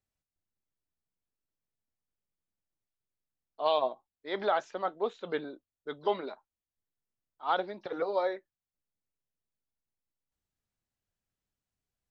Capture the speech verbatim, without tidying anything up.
اه يبلع السمك، بص بال... بالجمله. عارف انت اللي هو ايه.